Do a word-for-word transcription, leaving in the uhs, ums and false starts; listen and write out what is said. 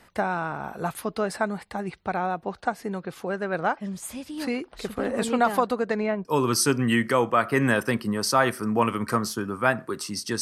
Está, la foto esa no está disparada a posta, sino que fue de verdad. ¿En serio? Sí, que fue, es una foto que tenían. All of a sudden you go back in there thinking you're safe and one of them comes through the vent, which is just